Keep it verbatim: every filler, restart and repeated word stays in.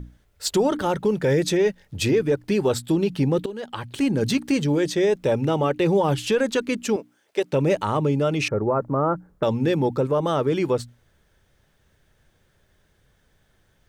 store કારકુન કહે છે, જે વ્યક્તિ વસ્તુની કિંમતોને આટલી નજીકથી જુએ છે, તેમના માટે હું આશ્ચર્યચકિત છું કે તમે આ મહિનાની શરૂઆતમાં તમને મોકલવામાં આવેલી વસ્તુ